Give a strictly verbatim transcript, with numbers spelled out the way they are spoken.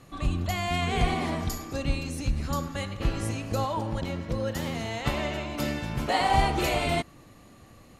Me there, but easy come and easy go when it wouldn't.